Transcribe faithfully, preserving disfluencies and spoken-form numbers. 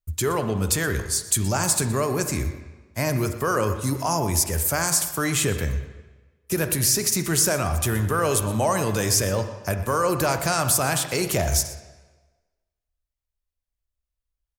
Durable materials to last and grow with you. And with Burrow, you always get fast, free shipping. Get up to sixty percent off during Burrow's Memorial Day sale at burrow.com slash ACAST.